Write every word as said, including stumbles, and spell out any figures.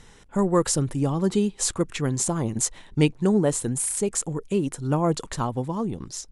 Her works on theology, scripture, and science make no less than six or eight large octavo volumes.